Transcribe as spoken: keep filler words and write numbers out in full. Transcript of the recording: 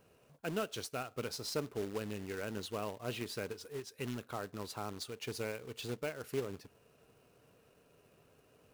And not just that, but it's a simple win and you're in as well. As you said, it's it's in the Cardinals' hands, which is a which is a better feeling to